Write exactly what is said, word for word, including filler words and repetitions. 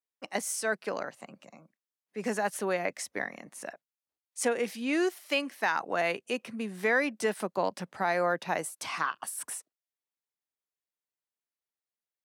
as circular thinking because that's the way I experience it. So if you think that way, it can be very difficult to prioritize tasks.